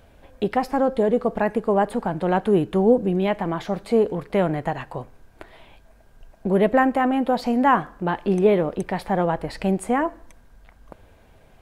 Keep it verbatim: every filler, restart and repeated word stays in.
Ikastaro teoriko praktiko batzuk antolatu ditugu bi mila hemezortzi urte honetarako. Gure planteamentua zein da? Ba, hilero ikastaro bat eskaintzea,